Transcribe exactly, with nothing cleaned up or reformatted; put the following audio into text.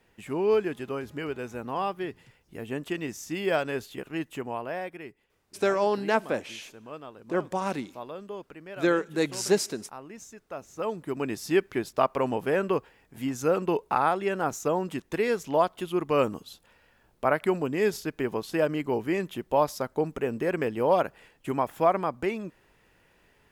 julho de dois mil e dezenove, e a gente inicia neste ritmo alegre. It's their own nefesh, their body, their the existence. A licitação que o município está promovendo visando a alienação de três lotes urbanos. Para que o munícipe, você amigo ouvinte, possa compreender melhor de uma forma bem